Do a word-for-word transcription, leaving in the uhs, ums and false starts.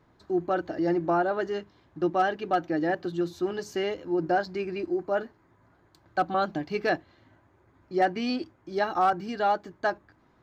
ऊपर था, यानी बारह बजे दोपहर की बात किया जाए तो जो शून्य से वो दस डिग्री ऊपर तापमान था, ठीक है। यदि यह आधी रात तक